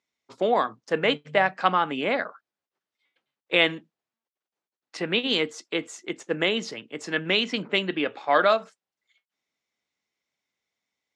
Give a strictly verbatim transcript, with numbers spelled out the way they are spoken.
form to make that come on the air. And to me, it's it's it's amazing. It's an amazing thing to be a part of.